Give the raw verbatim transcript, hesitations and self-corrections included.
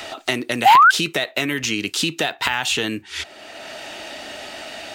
and, and to ha- keep that energy, to keep that passion.